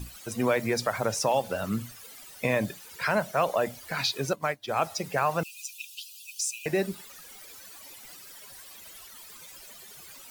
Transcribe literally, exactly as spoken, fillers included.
those new ideas for how to solve them, and kind of felt like, gosh, is it my job to galvanize people excited?